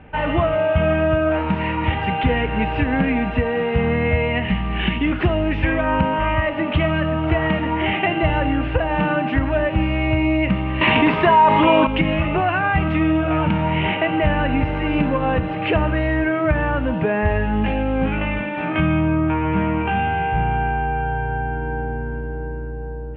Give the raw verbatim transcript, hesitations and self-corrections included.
I work to get you through your day. You close your eyes and count to ten, and now you found your way. You stop looking behind you, and now you see what's coming around the bend.